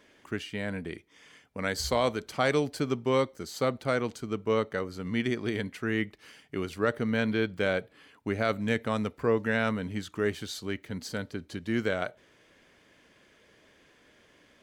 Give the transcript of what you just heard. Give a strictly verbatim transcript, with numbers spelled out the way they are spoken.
Christianity. When I saw the title to the book, the subtitle to the book, I was immediately intrigued. It was recommended that we have Nick on the program, and he's graciously consented to do that.